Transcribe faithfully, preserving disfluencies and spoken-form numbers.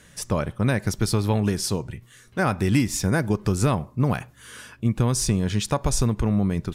histórico, né? Que as pessoas vão ler sobre. Não é uma delícia, né? Gotosão? Não é. Então, assim, a gente tá passando por um momento